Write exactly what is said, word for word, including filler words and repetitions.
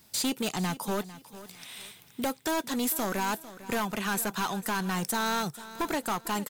ชีพในอนาคตดรธนิษฐ์ โสรัตน์รองประธานสภาองค์การนายจ้างผู้ประกอบการ